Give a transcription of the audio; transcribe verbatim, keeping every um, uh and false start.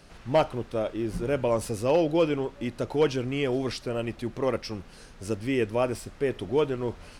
maknuta iz rebalansa za ovu godinu i također nije uvrštena niti u proračun za dvije tisuće dvadeset petu godinu.